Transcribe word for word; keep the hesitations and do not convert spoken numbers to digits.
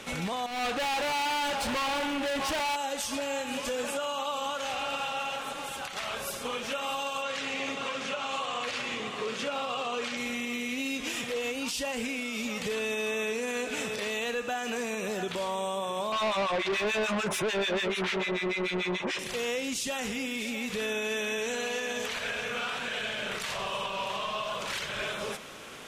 مادرت مانده چشم انتظارم، از کجایی کجایی کجایی ای شهید اربن اربای حسین، ای شهید اربن